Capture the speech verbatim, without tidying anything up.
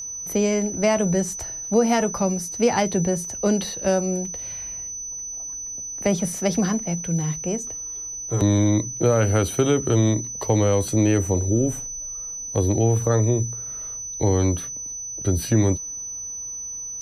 Erzählen, wer du bist, woher du kommst, wie alt du bist und ähm, welches, welchem Handwerk du nachgehst. Ähm, ja, ich heiße Philipp, ähm, komme aus der Nähe von Hof, aus dem Oberfranken und bin siebenundzwanzig.